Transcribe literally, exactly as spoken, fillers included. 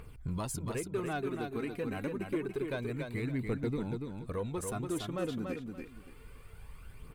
Bus break down ஆகுறத குறைக்க நடவடிக்கை எடுத்திருக்காங்கன்னு கேள்விப்பட்டதும் ரொம்ப சந்தோஷமா இருந்தது.